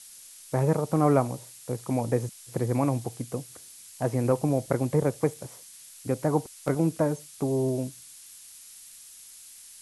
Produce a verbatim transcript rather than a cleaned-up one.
Pues hace rato no hablamos, entonces como desestresémonos un poquito, haciendo como preguntas y respuestas. Yo te hago preguntas, tú